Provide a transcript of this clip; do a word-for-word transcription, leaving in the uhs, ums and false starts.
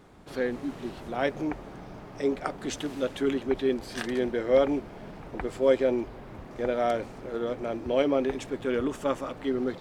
Fällen üblich leiten, eng abgestimmt natürlich mit den zivilen Behörden. Und bevor ich an Generalleutnant Neumann, den Inspekteur der Luftwaffe, abgebe, möchte